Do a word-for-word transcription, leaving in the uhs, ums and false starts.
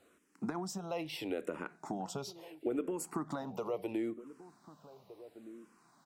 There was elation at the headquarters when the boss proclaimed the revenue